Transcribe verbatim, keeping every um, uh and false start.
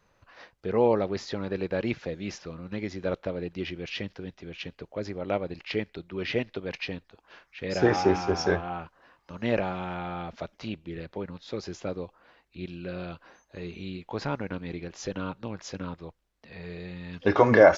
Però la questione delle tariffe, hai visto, non è che si trattava del dieci per cento, venti per cento, qua si parlava del cento, duecento per cento, cioè Sì, sì, sì, sì. era, non era fattibile. Poi non so se è stato il, eh, i- cosa hanno in America? Il Senato, no, il Senato, eh, Il congresso.